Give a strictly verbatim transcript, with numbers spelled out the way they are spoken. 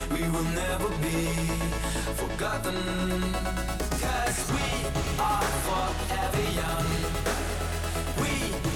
we will never be forgotten. Cause we are forever young, we